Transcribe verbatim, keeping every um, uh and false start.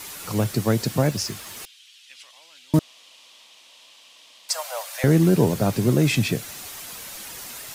collective right to privacy. And for all I know, still know very little about the relationship.